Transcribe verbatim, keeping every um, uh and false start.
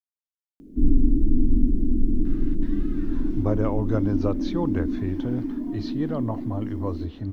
Bei der Organisation der Fete ist jeder nochmal über sich hinaus.